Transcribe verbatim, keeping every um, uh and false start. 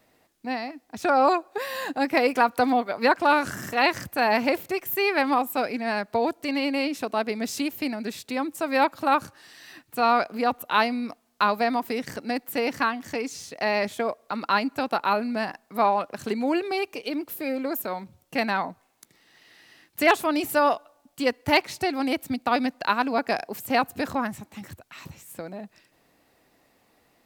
Nee, schon? Okay, ich glaube, das muss wirklich recht äh, heftig sein, wenn man so in einem Boot hinein ist oder bei einem Schiff hin und es stürmt so wirklich. Da wird einem, auch wenn man vielleicht nicht seekrank ist, äh, schon am einen oder anderen war ein bisschen mulmig im Gefühl und so. Genau. Zuerst, als ich so die Texte, die ich jetzt mit euch anschaue, aufs Herz bekommen habe, habe ich so gedacht, ah, das ist so eine